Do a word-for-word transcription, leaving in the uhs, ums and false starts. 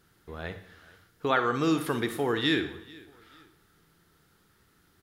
who I removed from before you.